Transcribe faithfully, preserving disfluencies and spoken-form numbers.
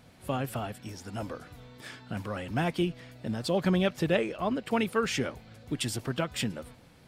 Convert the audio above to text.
five five is the number. I'm Brian Mackey, and that's all coming up today on The twenty-first Show, which is a production of